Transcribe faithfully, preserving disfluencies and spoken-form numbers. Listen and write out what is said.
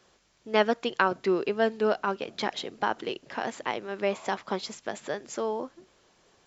never think I'll do even though I'll get judged in public cause I'm a very self conscious person so